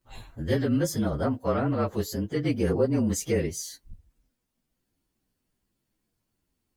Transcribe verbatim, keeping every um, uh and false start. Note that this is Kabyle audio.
d alemmas neɣ d ameqqran ɣef usentel i yehwan i umeskar-is.